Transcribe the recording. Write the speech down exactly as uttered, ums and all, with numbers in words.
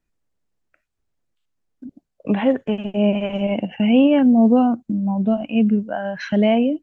بحس إيه، فهي الموضوع موضوع ايه بيبقى خلايا